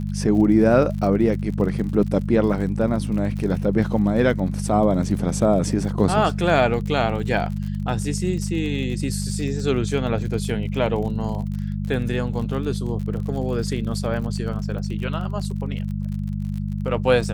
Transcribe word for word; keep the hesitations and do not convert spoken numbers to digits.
seguridad habría que, por ejemplo, tapiar las ventanas una vez que las tapias con madera, con sábanas y frazadas y esas cosas. Ah, claro, claro, ya. Así sí, sí, sí, sí, sí se soluciona la situación y claro, uno tendría un control de su voz, pero es como vos decís, no sabemos si van a ser así. Yo nada más suponía, pero puede ser.